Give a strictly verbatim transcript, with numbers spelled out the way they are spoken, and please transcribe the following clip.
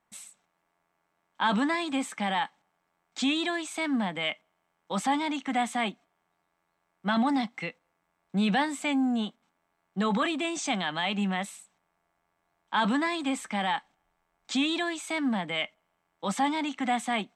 危ないですから、黄色い線までお下がりください。まもなくにばん線に上り電車が参ります。危ないですから、黄色い線までお下がりください。